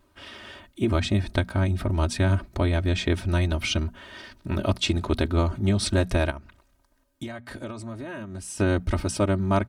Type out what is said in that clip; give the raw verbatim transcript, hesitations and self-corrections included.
I właśnie taka informacja pojawia się w najnowszym odcinku tego newslettera. Jak rozmawiałem z profesorem Mark